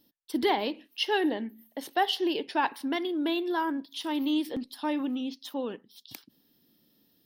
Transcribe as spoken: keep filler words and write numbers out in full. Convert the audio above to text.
Today, Cholin especially attracts many mainland Chinese and Taiwanese tourists.